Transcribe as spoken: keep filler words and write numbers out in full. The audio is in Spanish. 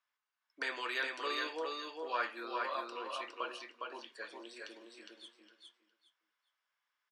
Memorial produjo o ayudó a producir publicaciones y publicidades.